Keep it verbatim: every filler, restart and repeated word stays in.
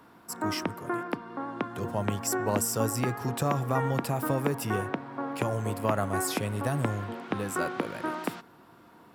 گوش میکنید. دوپامیکس بازسازی کوتاه و متفاوتیه که امیدوارم از شنیدن اون لذت ببرید.